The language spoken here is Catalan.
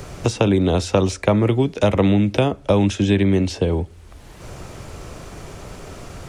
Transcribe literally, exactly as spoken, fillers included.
La Salina Sals-Camargut es remunta a un suggeriment seu.